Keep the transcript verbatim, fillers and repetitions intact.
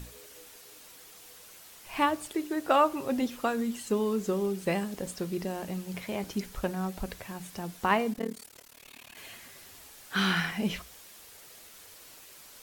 Herzlich willkommen und ich freue mich so, so sehr, dass du wieder im Kreativpreneur-Podcast dabei bist. Ich